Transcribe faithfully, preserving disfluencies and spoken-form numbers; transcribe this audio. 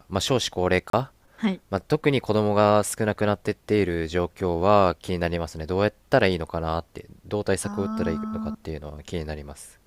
まあ、少子高齢化、はい。まあ、特に子供が少なくなってっている状況は気になりますね。どうやったらいいのかなって、どう対策を打ったらいいのかっあていうのは気になります。